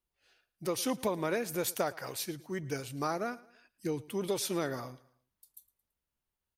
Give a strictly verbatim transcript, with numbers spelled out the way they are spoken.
Del seu palmarès destaca el Circuit d'Asmara i el Tour del Senegal.